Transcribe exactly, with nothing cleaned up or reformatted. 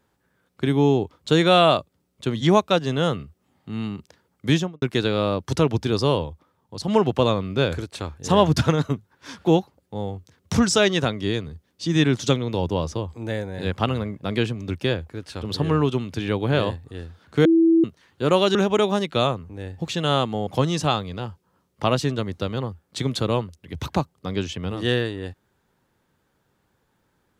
그리고 저희가 좀 이 화까지는 음, 뮤지션분들께 제가 부탁을 못 드려서 어, 선물을 못 받았는데 그렇죠. 예. 삼 화부터는 꼭 어, 풀 사인이 담긴 씨디를 두 장 정도 얻어와서 예, 반응 남겨주신 분들께 그렇죠. 좀 선물로 예. 좀 드리려고 해요. 예. 예. 그 여러 가지를 해보려고 하니까 네. 혹시나 뭐 건의 사항이나 바라시는 점이 있다면 지금처럼 이렇게 팍팍 남겨주시면 예, 예.